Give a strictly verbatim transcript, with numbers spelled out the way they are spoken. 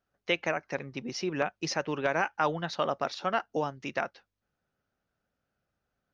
Té caràcter indivisible i s'atorgarà a una sola persona o entitat.